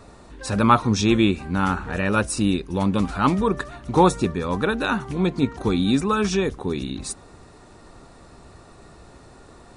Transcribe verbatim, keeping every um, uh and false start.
Sada mahom živi na relaciji London-Hamburg, gost je Beograda, umetnik koji izlaže, koji